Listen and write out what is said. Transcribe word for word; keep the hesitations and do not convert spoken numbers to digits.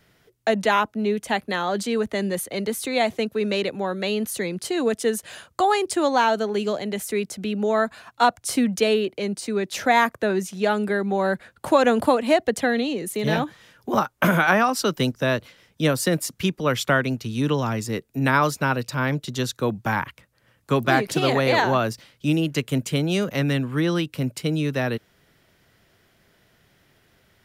adopt new technology within this industry, I think we made it more mainstream too, which is going to allow the legal industry to be more up to date and to attract those younger, more quote unquote hip attorneys, you know? Yeah. Well, I also think that, you know, since people are starting to utilize it, now's not a time to just go back. Go back to the way yeah. it was. You need to continue and then really continue that